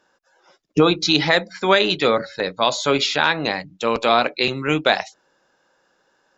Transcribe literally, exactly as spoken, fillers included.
Dwyt ti heb ddweud wrthyf os oes angen dod ag unrhyw beth.